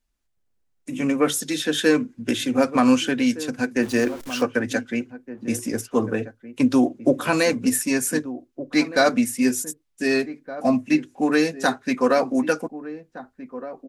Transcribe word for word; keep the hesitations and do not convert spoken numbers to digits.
university শেষে বেশিরভাগ মানুষেরই ইচ্ছে থাকে যে সরকারি চাকরি বিসিএস করবে, কিন্তু ওখানে বিসিএস এর টেকা বিসিএস কমপ্লিট করে চাকরি করা ওটা